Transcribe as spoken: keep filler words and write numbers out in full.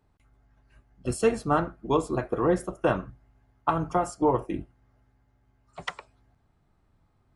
The salesman was like the rest of them, untrustworthy.